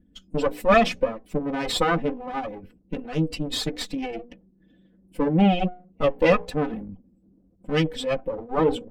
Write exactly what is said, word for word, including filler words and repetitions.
was a flashback from when I saw him live in nineteen sixty-eight. For me, at that time, Frank Zappa was